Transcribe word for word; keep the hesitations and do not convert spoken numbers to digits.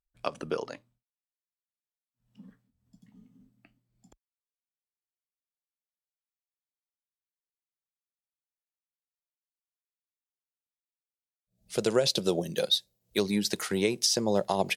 of the building. For the rest of the windows, you'll use the Create Similar Object